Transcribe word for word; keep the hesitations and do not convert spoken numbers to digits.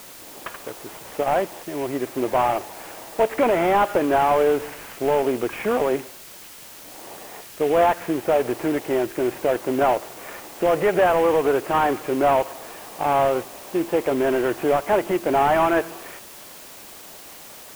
Set this aside, and we'll heat it from the bottom. What's going to happen now is, slowly but surely, the wax inside the tuna can is going to start to melt. So I'll give that a little bit of time to melt. Uh, it'll take a minute or two. I'll kind of keep an eye on it.